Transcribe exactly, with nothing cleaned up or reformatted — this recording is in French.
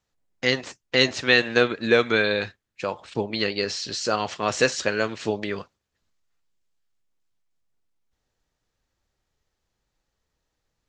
Ant, Ant-Man, l'homme, l'homme, euh, genre fourmi, I guess. Ça, en français, ce serait l'homme fourmi, ouais.